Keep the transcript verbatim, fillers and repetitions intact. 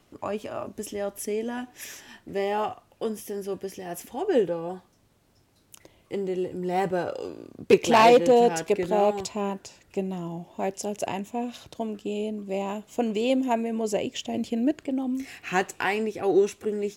euch ein bisschen erzählen, wer uns denn so ein bisschen als Vorbilder in den, im Leben begleitet hat, geprägt genau. hat. Genau. Heute soll es einfach darum gehen, wer, von wem haben wir Mosaiksteinchen mitgenommen. Hat eigentlich auch ursprünglich